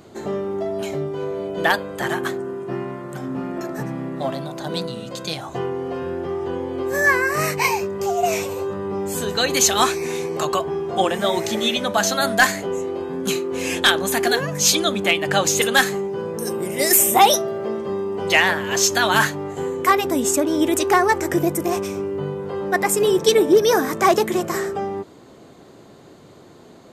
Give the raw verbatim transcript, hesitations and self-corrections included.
だったら俺のために生きてよ。うわー、綺麗。すごいでしょ。ここ俺のお気に入りの場所なんだ。あの魚シノみたいな顔してるな。うるさい。じゃあ明日は彼と一緒にいる時間は格別で、私に生きる意味を与えてくれた。